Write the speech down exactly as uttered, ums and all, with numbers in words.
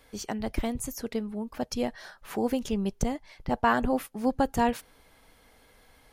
sich an der Grenze zu dem Wohnquartier Vohwinkel-Mitte der Bahnhof Wuppertal